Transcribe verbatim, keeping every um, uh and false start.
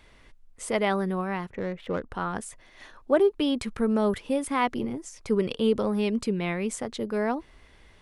said Eleanor after a short pause. Would it be to promote his happiness, to enable him to marry such a girl?